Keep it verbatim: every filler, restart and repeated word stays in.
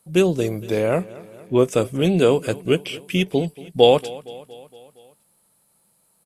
building there with a window at which people bought